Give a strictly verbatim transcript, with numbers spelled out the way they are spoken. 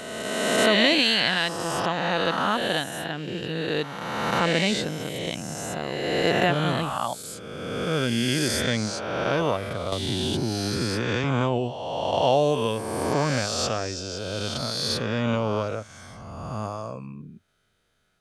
For me, I just don't have the confidence in them good combinations of things, so it definitely helps. Uh, the neatest things I like about these tools is they know all the format sizes at a time, so they know what a